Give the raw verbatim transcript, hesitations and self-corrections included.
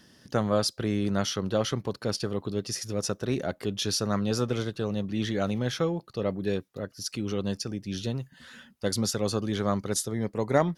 Vítam vás pri našom ďalšom podcaste v roku dvetisícdvadsaťtri a keďže sa nám nezadržateľne blíži anime show, ktorá bude prakticky už od necelý týždeň, tak sme sa rozhodli, že vám predstavíme program.